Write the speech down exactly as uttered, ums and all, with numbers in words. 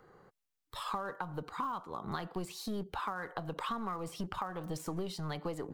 part of the problem? Like, was he part of the problem or was he part of the solution? Like, was it